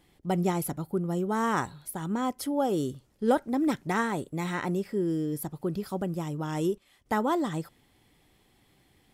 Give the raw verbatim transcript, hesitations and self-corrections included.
บรรยายสรรพคุณไว้ว่าสามารถช่วยลดน้ำหนักได้นะคะอันนี้คือสรรพคุณที่เขาบรรยายไว้แต่ว่าหลาย